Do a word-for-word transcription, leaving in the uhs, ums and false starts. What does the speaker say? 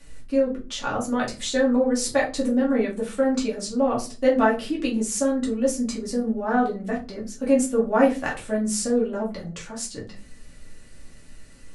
Gilbert Charles might have shown more respect to the memory of the friend he has lost than by keeping his son to listen to his own wild invectives against the wife that friend so loved and trusted.